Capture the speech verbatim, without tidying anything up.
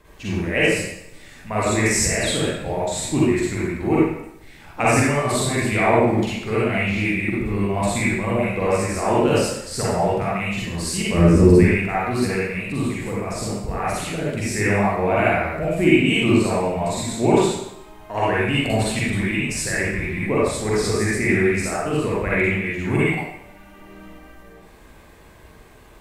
diurese, mas o excesso é tóxico, destruidor. As emanações de álcool de cana ingerido pelo nosso irmão em doses altas são altamente nocivas aos delicados elementos de formação plástica que serão agora conferidos ao nosso esforço, além de constituir em sério perigo as forças exteriorizadas do aparelho mediúnico.